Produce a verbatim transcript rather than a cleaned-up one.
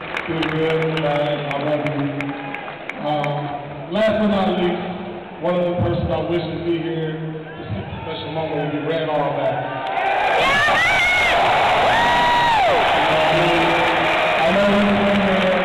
to realize I love you. Um, last but not least, one of the persons I wish to be here to see the special moment when we ran all that. Yeah! I know